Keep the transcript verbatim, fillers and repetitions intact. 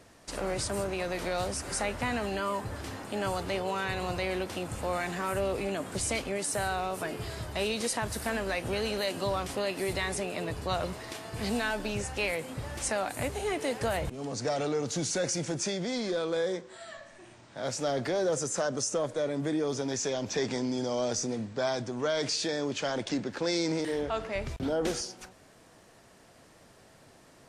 Or some of the other girls, because I kind of know, you know, what they want and what they're looking for and how to, you know, present yourself. And like, you just have to kind of like really let go and feel like you're dancing in the club and not be scared. So I think I did good. You almost got a little too sexy for T V, L A. That's not good. That's the type of stuff that in videos, and they say I'm taking, you know, us in a bad direction. We're trying to keep it clean here. Okay. You nervous?